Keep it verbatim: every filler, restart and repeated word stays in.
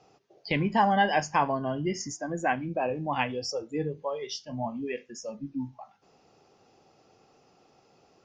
که می‌تواند از توانایی سیستم زمین برای مهیاسازی رفاه اجتماعی و اقتصادی دور کند.